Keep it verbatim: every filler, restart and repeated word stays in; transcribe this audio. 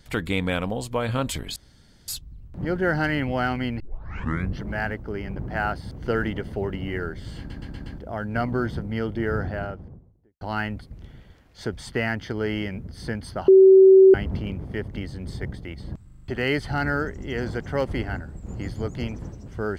after game animals by hunters. Mule deer hunting in Wyoming dramatically in the past thirty to forty years. Our numbers of mule deer have declined substantially in, since the nineteen fifties and sixties. Today's hunter is a trophy hunter. He's looking for